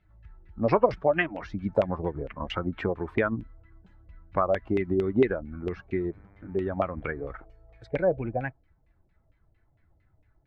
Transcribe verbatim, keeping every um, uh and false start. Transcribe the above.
Nosotros ponemos y quitamos gobiernos, ha dicho Rufián, para que le oyeran los que le llamaron traidor. Esquerra Republicana